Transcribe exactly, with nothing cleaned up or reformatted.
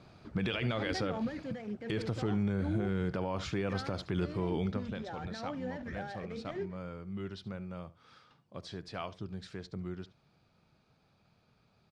Men det er rigtigt nok, altså efterfølgende, øh, der var også flere, der spillede på ungdomslandsholdene sammen, og på landsholdene sammen øh, mødtes man, og, og til, til afslutningsfester mødtes.